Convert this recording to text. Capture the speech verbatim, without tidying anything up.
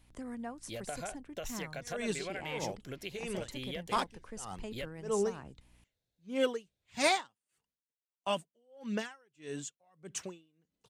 There are notes for six hundred pounds. Nearly half of all marriages are between